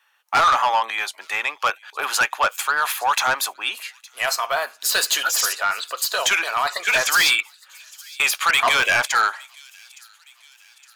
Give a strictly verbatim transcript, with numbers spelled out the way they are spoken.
I don't know how long you guys been dating, but it was like, what, three or four times a week? Yeah, it's not bad. It says two that's, to three times, but still, two to, you know, I think two that's... to three is pretty good after...